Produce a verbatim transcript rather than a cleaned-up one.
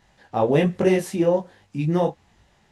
a buen precio y no